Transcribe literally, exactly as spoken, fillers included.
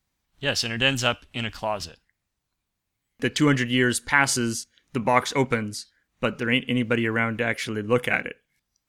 Yes, and it ends up in a closet. The two hundred years passes, the box opens, but there ain't anybody around to actually look at it.